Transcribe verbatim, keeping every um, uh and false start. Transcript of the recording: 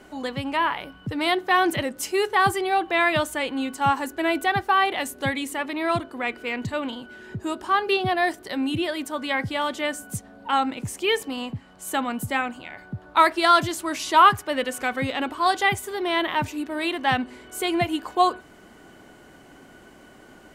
living guy. The man found at a two thousand year old burial site in Utah has been identified as thirty-seven year old Greg Fantoni, who upon being unearthed immediately told the archaeologists, um, excuse me, someone's down here. Archaeologists were shocked by the discovery and apologized to the man after he berated them, saying that he, quote,